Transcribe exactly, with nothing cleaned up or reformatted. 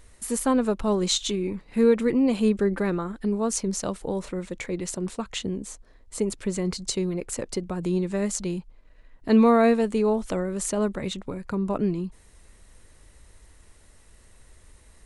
the son of a Polish Jew who had written a Hebrew grammar and was himself author of a treatise on fluxions, since presented to and accepted by the university, and moreover the author of a celebrated work on botany.